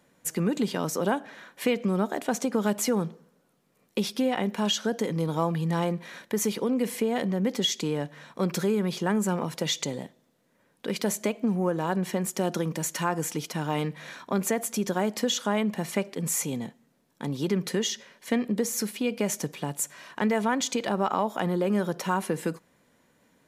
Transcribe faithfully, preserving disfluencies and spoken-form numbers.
Sieht gemütlich aus, oder? Fehlt nur noch etwas Dekoration. Ich gehe ein paar Schritte in den Raum hinein, bis ich ungefähr in der Mitte stehe und drehe mich langsam auf der Stelle. Durch das deckenhohe Ladenfenster dringt das Tageslicht herein und setzt die drei Tischreihen perfekt in Szene. An jedem Tisch finden bis zu vier Gäste Platz, an der Wand steht aber auch eine längere Tafel für